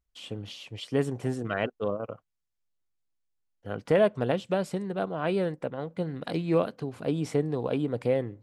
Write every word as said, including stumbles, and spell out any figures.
مش مش مش لازم تنزل مع عيال صغيرة. انا قلت لك ملهاش بقى سن بقى معين، انت ممكن اي وقت وفي اي سن واي مكان.